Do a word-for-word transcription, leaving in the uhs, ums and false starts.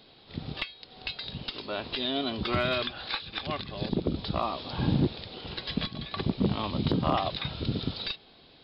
Go back in and grab some more coal from the top. And on the top,